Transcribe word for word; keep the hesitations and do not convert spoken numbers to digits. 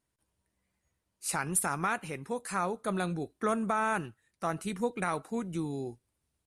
ฉันสามารถเห็นพวกเขากำลังบุกปล้นบ้านตอนที่พวกเราพูดอยู่